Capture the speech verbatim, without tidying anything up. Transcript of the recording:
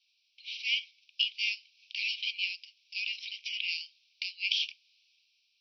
Bwffe, iddew, dau feiniog, gorywch naturiol, dywyll.